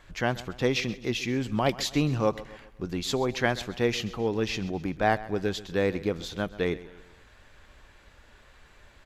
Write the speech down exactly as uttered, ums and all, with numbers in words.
Transportation issues. Mike Steenhoek with the Soy Transportation Coalition will be back with us today to give us an update